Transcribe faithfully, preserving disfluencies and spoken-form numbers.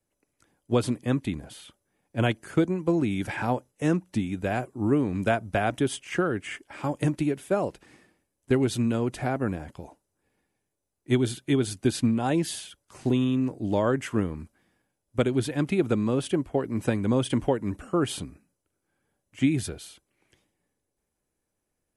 was an emptiness. And I couldn't believe how empty that room, that Baptist church, how empty it felt. There was no tabernacle. It was it was this nice, clean, large room, but it was empty of the most important thing, the most important person, Jesus.